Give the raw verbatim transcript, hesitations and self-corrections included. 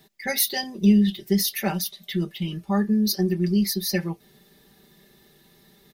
Kirsten used this trust to obtain pardons and the release of several.